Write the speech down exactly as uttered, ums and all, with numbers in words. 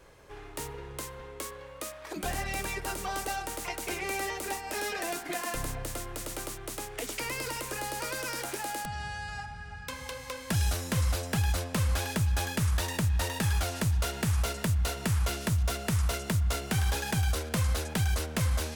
Belémítasz magad egy életre, örökre. Egy életre, örökre.